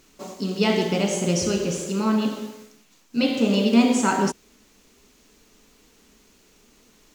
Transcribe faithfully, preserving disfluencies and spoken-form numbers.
inviati per essere suoi testimoni, mette in evidenza lo